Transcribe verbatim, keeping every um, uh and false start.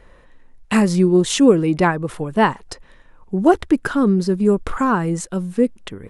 As you will surely die before that, what becomes of your prize of victory?